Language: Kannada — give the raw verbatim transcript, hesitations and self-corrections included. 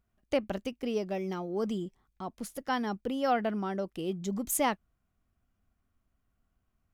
ಮತ್ತೆ ಪ್ರತಿಕ್ರಿಯೆಗಳ್ನ ಓದಿ ಆ ಪುಸ್ತಕನ ಪ್ರೀ ಆರ್ಡರ್ ಮಾಡೋಕೆ ಜುಗುಪ್ಸೆ ಆಗ್ತಿದೆ.